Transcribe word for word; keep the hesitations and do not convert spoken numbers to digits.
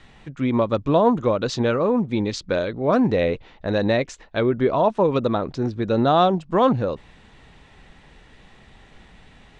to dream of a blonde goddess in her own Venusberg one day, and the next I would be off over the mountains with an armed Brunhild.